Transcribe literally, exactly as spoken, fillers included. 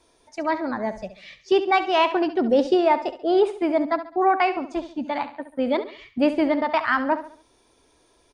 শোনা যাচ্ছে শীত নাকি এখন একটু বেশি আছে। এই সিজনটা পুরোটাই হচ্ছে শীতের একটা সিজন, যে সিজনটাতে আমরা